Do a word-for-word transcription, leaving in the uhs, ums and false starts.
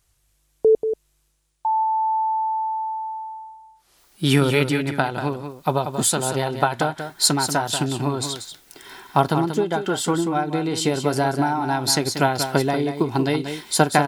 यो radio Nepal हो। अब कुशल अर्यालबाट समाचार सुन्नुहोस्। अर्थमन्त्री डाक्टर स्वर्णिम वाग्लेले शेयर बजारमा अनावश्यक त्रास फैलाइएको भन्दै सरकार